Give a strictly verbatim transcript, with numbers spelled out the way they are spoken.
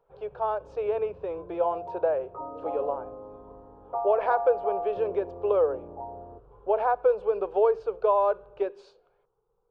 You can't see anything beyond today for your life. What happens when vision gets blurry? What happens when the voice of God gets